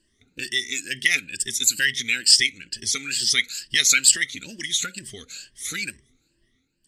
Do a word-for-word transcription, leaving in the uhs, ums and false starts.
It, it, again, it's, it's it's a very generic statement. If someone is just like, yes, I'm striking. Oh, what are you striking for? Freedom.